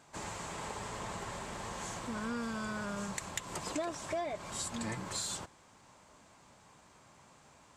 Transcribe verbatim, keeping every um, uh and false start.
Mmm. Smells good. Stinks.